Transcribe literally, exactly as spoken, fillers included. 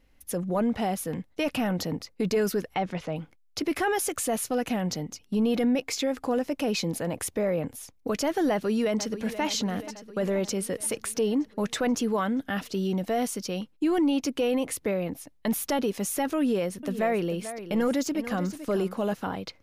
of one person, the accountant, who deals with everything. To become a successful accountant, you need a mixture of qualifications and experience. Whatever level you enter the profession at, whether it is at sixteen or twenty-one after university, you will need to gain experience and study for several years at the very least in order to become fully qualified.